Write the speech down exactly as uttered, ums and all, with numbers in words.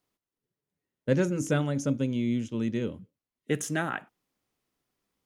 That doesn't sound like something you usually do. It's not.